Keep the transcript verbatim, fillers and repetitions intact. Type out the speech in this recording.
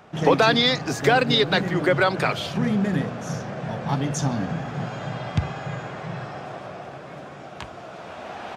Podanie zgarnie jednak piłkę bramkarz.